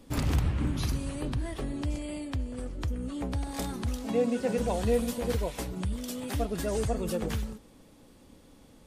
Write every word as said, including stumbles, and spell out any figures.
नीचे गिर गो, नीचे गिर गो, ऊपर घुस जाओ, ऊपर घुस जाओ।